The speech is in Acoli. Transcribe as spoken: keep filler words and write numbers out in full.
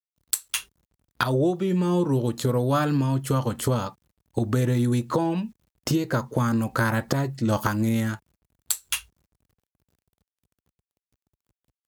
Awobi ma oruko curuwal ma ocwak ocwak obedo i wi kom tye ka kwano karatac lok angea.